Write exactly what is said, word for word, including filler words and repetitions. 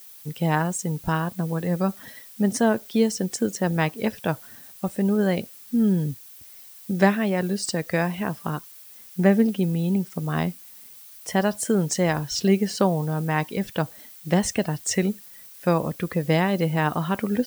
en kæreste, en partner, whatever. Men så giver os en tid til at mærke efter og finde ud af, hmm, hvad har jeg lyst til at gøre herfra? Hvad vil give mening for mig? Tag dig tiden til at slikke sorgen og mærke efter, hvad skal der til, for at du kan være i det her, og har du lyst